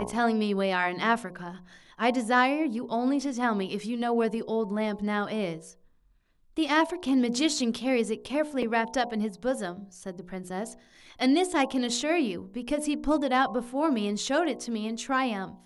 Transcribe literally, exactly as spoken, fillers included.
telling me we are in Africa. I desire you only to tell me if you know where the old lamp now is." "The African magician carries it carefully wrapped up in his bosom," said the princess, "and this I can assure you, because he pulled it out before me and showed it to me in triumph."